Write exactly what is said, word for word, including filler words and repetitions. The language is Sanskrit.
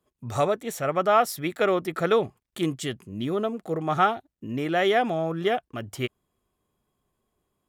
भवति सर्वदा स्वीकरोति खलु किञ्चित् न्यूनं कुर्मः निलयमौल्य मध्ये